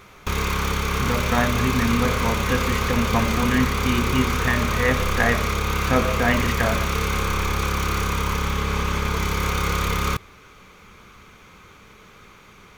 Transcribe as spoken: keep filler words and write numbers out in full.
The primary member of the system component A is an F-type subgiant star.